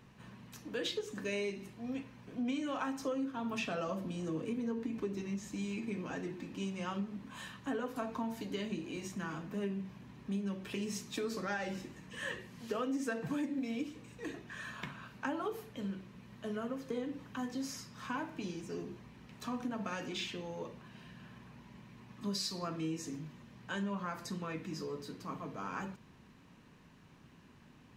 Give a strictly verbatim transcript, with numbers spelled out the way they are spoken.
But she's great. Me, me, you know, I told you how much I love Mino, even though people didn't see him at the beginning. I'm, I love how confident he is now. But Mino, please choose right. Don't disappoint me. I love a, a lot of them. I'm just happy. So talking about this show was so amazing. I know I have two more episodes to talk about.